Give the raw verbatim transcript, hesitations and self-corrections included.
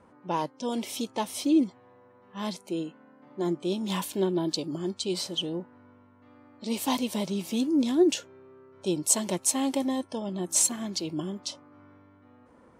mba hataony fitafiana ary dia nandeha miafina an'Andriamanitra izy ireo. Rehefa harivariva iny ny andro dia nitsangatsangana tao anaty sahan'Andriamanitra.